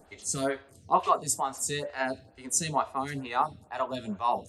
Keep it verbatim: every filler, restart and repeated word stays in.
So I've got this one set at, you can see my phone here, at eleven volt.